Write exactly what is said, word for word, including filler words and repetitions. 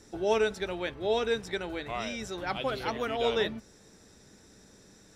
Warden's gonna win. Warden's gonna win right. easily. I'm putting. I'm going all in.